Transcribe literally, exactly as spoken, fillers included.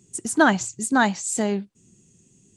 it's nice. It's nice. So